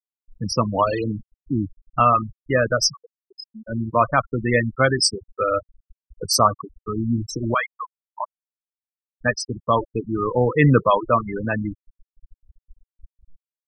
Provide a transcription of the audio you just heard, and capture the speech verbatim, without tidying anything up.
in some way. And mm. um, yeah, that's and like after the end credits of uh, of Cycle Through, you sort of wake up next to the boat that you're, or in the boat, don't you? And then you